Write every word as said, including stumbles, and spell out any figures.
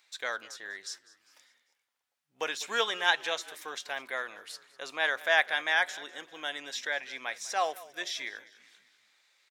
garden series. But it's really not just for first-time gardeners. As a matter of fact, I'm actually implementing this strategy myself this year.